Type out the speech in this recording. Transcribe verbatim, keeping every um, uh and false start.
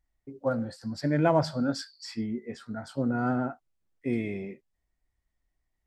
cuando estemos en el Amazonas, sí es una zona eh,